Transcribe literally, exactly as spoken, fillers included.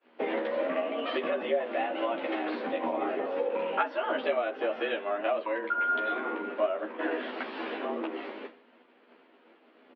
Because you had bad luck and that stick line. I still don't understand why that C L C didn't work. That was weird. Whatever.